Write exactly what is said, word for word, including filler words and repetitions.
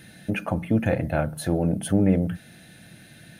Mensch-Computer-Interaktion zunehmend